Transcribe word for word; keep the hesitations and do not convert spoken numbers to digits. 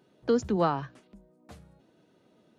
seratus dua.